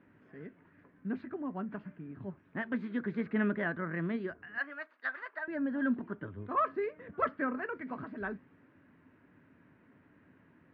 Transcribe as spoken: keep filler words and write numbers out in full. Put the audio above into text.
¿Sí? No sé cómo aguantas aquí, hijo. Ah, pues yo que sé, es que no me queda otro remedio. Además, la verdad, todavía me duele un poco todo. ¿Oh, sí? Pues te ordeno que cojas el alta.